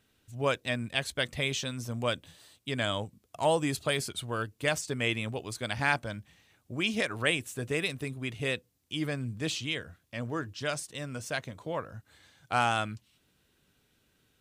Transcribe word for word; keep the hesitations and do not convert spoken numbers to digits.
what and expectations and what, you know, all these places were guesstimating what was going to happen, we hit rates that they didn't think we'd hit even this year, and we're just in the second quarter. Um,